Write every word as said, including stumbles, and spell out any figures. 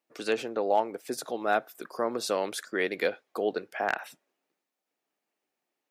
positioned along the physical map of the chromosomes, creating a golden path.